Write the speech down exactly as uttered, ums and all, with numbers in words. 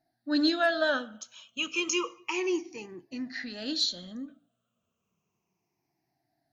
When you are loved, you can do anything in creation.